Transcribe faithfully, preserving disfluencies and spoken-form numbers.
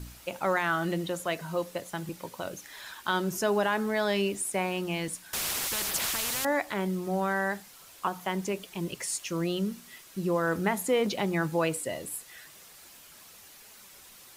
around and just like hope that some people close. Um, so what I'm really saying is the tighter and more authentic and extreme your message and your voice is,